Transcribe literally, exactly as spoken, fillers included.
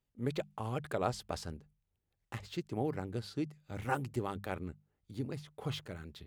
مےٚ چھ art class پسند۔ اسہ چھ تمو رنگو سۭتۍ رنگ دِوان کرنہٕ یم أسۍ خۄش کران چھ۔